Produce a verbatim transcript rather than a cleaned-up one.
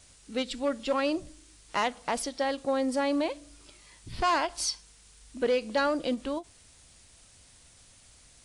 which would join at acetyl coenzyme A. Fats break down into